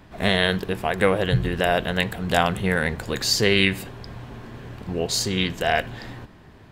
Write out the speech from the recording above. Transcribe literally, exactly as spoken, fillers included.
And if I go ahead and do that and then come down here and click save, we'll see that